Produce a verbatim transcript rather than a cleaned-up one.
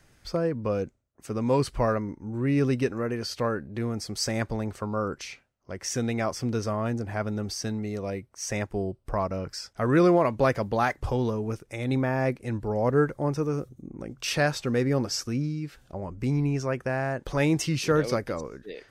website, but for the most part, I'm really getting ready to start doing some sampling for merch, like sending out some designs and having them send me like sample products. I really want a, like a black polo with Animag embroidered onto the like chest or maybe on the sleeve. I want beanies like that, plain t-shirts, like a